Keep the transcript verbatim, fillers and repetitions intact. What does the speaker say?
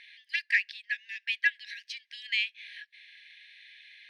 我家己若嘛袂当无学真多呢。